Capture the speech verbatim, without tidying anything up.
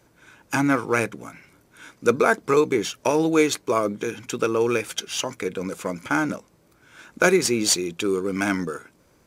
and a red one. The black probe is always plugged to the low left socket on the front panel. That is easy to remember.